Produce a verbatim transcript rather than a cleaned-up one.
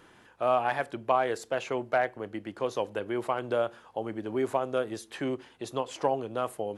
Uh, I have to buy a special bag maybe because of the viewfinder, or maybe the viewfinder is too is not strong enough for